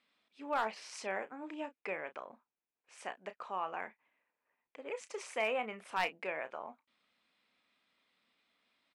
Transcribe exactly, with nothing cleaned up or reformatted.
"You are certainly a girdle," said the caller. "That is to say, an inside girdle."